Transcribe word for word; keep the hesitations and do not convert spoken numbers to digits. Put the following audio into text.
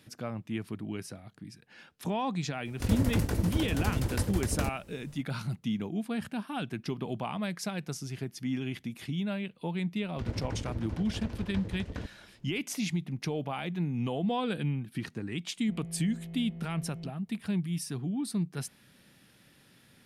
Garantie von den U S A angewiesen. Die Frage ist eigentlich vielmehr, wie lange dass die U S A äh, die Garantie noch aufrechterhalten. Schon der Obama hat gesagt, dass er sich jetzt will Richtung China orientieren. Auch der George W. Bush hat von dem geredet. Jetzt ist mit dem Joe Biden nochmal ein, vielleicht der letzte überzeugte Transatlantiker im Weißen Haus und das